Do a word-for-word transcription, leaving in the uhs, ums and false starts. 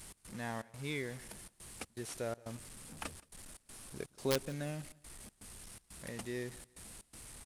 Now right here, just um, the clip in there. What I do